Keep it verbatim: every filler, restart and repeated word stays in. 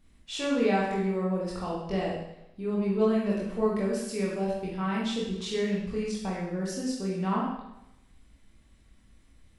Surely after you are what is called dead, you will be willing that the poor ghosts you have left behind should be cheered and pleased by your verses, will you not?